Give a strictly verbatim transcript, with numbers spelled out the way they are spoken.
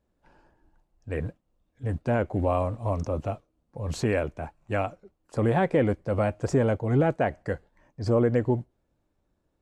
Niin, niin tämä kuva on, on, tota, on sieltä. Ja se oli häkellyttävää, että siellä kun oli lätäkkö, niin se oli niin kuin